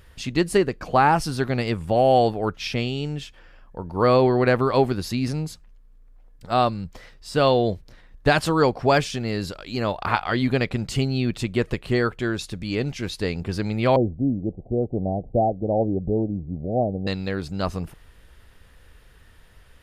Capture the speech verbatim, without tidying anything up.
She did say the classes are going to evolve or change or grow or whatever over the seasons. Um, so that's a real question is, you know, are you going to continue to get the characters to be interesting? Because, I mean, you always do. You get the character maxed out, get all the abilities you want, and then there's nothing